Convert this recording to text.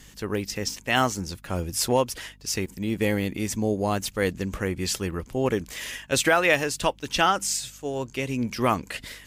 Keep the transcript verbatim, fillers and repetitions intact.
to retest thousands of COVID swabs to see if the new variant is more widespread than previously reported. Australia has topped the charts for getting drunk.